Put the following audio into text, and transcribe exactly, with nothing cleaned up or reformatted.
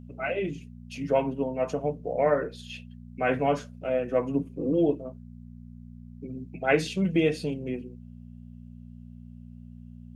mais de jogos do Nottingham Forest, mais nós, é, jogos do Fulham, mais time B assim mesmo.